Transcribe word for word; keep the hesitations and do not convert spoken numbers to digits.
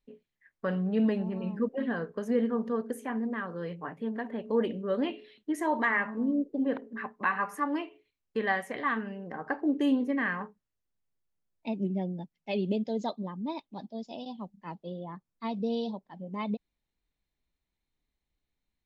Còn như mình thì mình không biết là có duyên hay không, thôi cứ xem thế nào rồi hỏi thêm các thầy cô định hướng ấy. Nhưng sau bà cũng công việc học bà học xong ấy thì là sẽ làm ở các công ty như thế nào? Em bình thường là- tại vì bên tôi rộng lắm ấy, bọn tôi sẽ học cả về à, hai D, học cả về ba D.